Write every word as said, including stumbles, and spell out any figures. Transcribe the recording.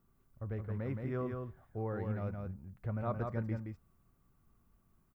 or Baker, Baker Mayfield, Mayfield, or, or you know, you know coming, coming up, it's going to be